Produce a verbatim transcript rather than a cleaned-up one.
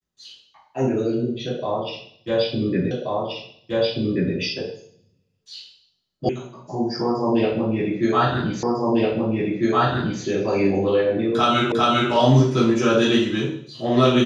Hayır, öyle demişler. Ağaç yaşlıyım dedi. Ağaç yaşlıyım dedi işte. Konuşma hesabı yapmam gerekiyor. Aynen. Konuşma hesabı yapmam gerekiyor. Aynen. İsraya falan onları ayarlayalım. Kabul, kabul bağımlılıkla mücadele gibi. Onlarla